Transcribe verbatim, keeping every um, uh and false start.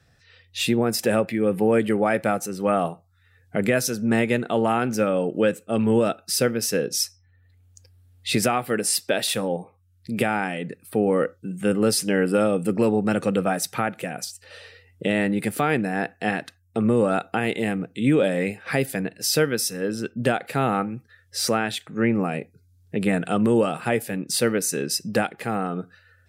She wants to help you avoid your wipeouts as well. Our guest is Megan Alonso with Amua Services. She's offered a special guide for the listeners of the Global Medical Device Podcast. And you can find that at Amua, I M U A hyphen services dot com slash greenlight. Again, Amua hyphen services dot com